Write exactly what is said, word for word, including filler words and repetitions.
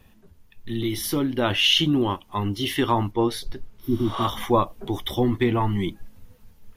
Les soldats chinois en différents postes, parfois pour tromper l'ennui.